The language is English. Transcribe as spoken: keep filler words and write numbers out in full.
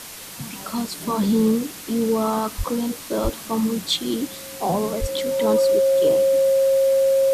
Because for him you are Greenfield from which he always returns with care.